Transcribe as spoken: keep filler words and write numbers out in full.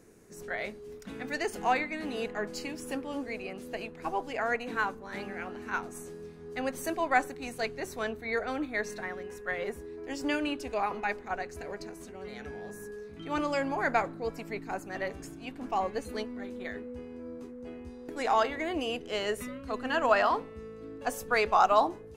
spray. And for this, all you're going to need are two simple ingredients that you probably already have lying around the house. And with simple recipes like this one for your own hairstyling sprays, there's no need to go out and buy products that were tested on animals. If you want to learn more about cruelty-free cosmetics, you can follow this link right here. All you're going to need is coconut oil, a spray bottle,